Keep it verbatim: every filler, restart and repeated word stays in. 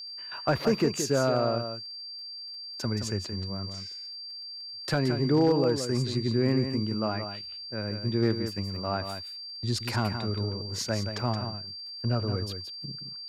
I think, I think it's, it's uh, somebody, somebody said to me once, once Tony, you can do all those things, you can do anything you like, uh, you can do everything in life, you just can't do it all at the same time. In other words,